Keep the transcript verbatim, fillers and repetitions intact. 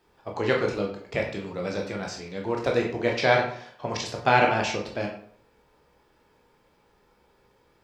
Akkor gyakorlatilag kettő nulla vezet Jonas Vingegaard, tehát egy Pogačar, ha most ezt a pár másodperc